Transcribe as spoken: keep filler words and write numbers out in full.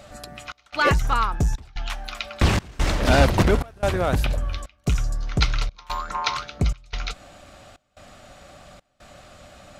Flash bomb. É, ficou meio quadrado, eu acho.